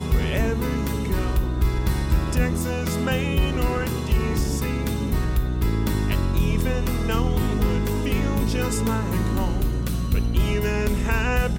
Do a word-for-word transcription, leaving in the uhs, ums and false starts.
Wherever you go, Texas, Maine, or D C, and even Nome would feel just like home. But even happy